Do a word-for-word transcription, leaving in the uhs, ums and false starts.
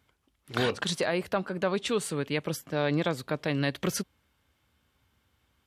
Вот. Скажите, а их там когда вычесывают? Я просто ни разу кота на эту процедуру